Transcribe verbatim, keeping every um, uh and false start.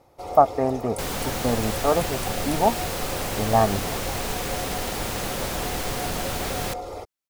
papel de supervisor ejecutivo del anime.